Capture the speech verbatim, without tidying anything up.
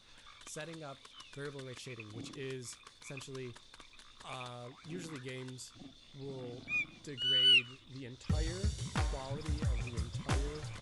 setting up variable rate shading, which is essentially uh, usually games will degrade the entire quality of the entire